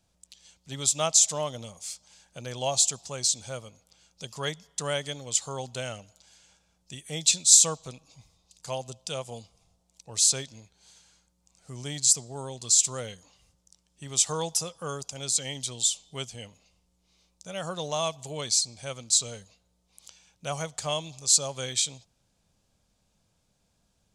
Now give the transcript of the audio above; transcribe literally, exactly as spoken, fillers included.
But he was not strong enough, and they lost their place in heaven. The great dragon was hurled down, the ancient serpent called the devil, or Satan, who leads the world astray. He was hurled to earth, and his angels with him. Then I heard a loud voice in heaven say, "Now have come the salvation